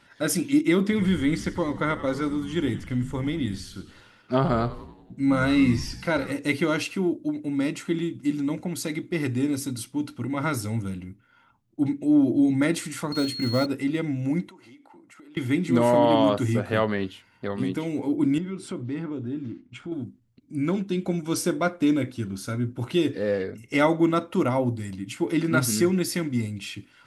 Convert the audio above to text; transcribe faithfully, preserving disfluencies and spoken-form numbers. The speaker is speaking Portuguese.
Assim, e- eu tenho vivência com a, com a rapaziada do direito, que eu me formei nisso. Aham. Mas, cara, é, é que eu acho que o, o, o médico ele, ele não consegue perder nessa disputa por uma razão, velho. O, o, o médico de faculdade privada, ele é muito rico. Tipo, ele vem de uma família muito Nossa, rica. realmente, realmente. Então, o, o nível de soberba dele, tipo, não tem como você bater naquilo, sabe? Porque É. é algo natural dele. Tipo, ele nasceu Uhum. nesse ambiente.